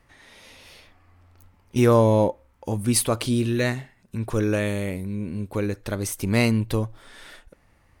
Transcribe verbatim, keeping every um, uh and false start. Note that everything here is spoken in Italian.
Io ho visto Achille in quelle, in quel travestimento,